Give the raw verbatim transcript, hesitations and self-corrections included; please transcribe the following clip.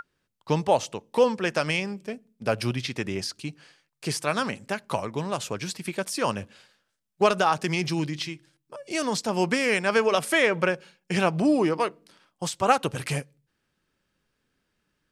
composto completamente da giudici tedeschi che stranamente accolgono la sua giustificazione. Guardate, miei giudici, ma io non stavo bene, avevo la febbre, era buio, poi ho sparato perché